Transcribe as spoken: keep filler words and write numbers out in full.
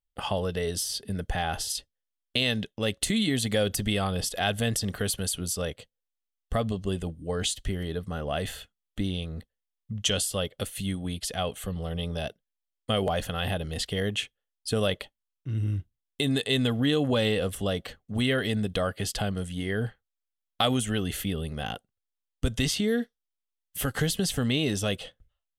holidays in the past. And like two years ago, to be honest, Advent and Christmas was like probably the worst period of my life, being just like a few weeks out from learning that my wife and I had a miscarriage. So like mm-hmm. in the, in the real way of like, we are in the darkest time of year, I was really feeling that. But this year for Christmas for me is like,